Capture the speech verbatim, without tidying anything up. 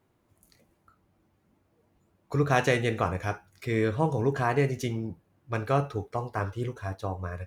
คุณลูกค้าใจเย็นก่อนนะครับคือห้องของลูกค้าเนี่ยจริงๆมันก็ถูกต้องตามที่ลูกค้าจองมานะ